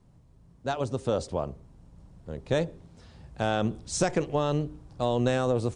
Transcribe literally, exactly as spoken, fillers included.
That was the first one. Okay. Um, second one, oh, now there was a